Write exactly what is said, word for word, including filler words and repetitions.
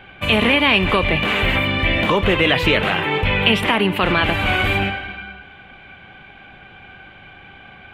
Herrera en COPE. COPE de la Sierra. Estar informado.